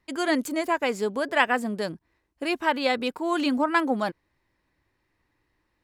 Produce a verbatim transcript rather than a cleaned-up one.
बे गोरोन्थिनि थाखाय जोबोद रागा जोंदों! रेफारिया बेखौ लिंहरनांगौमोन!